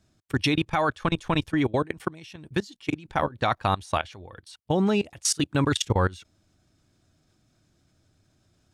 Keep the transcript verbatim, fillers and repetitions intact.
For J D Power twenty twenty-three award information, visit j d power dot com slash awards. Only at Sleep Number stores.